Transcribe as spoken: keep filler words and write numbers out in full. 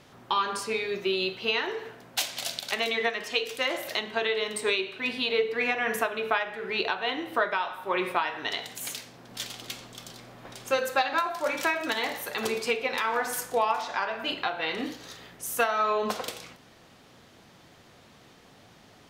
onto the pan. And then you're gonna take this and put it into a preheated three hundred seventy-five degree oven for about forty-five minutes. So it's been about forty-five minutes and we've taken our squash out of the oven. So